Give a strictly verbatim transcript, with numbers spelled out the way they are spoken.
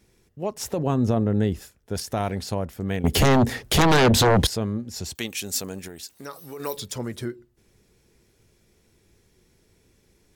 What's the ones underneath the starting side for men? Can can they absorb some suspension, some injuries? No, well, not to Tommy Tu.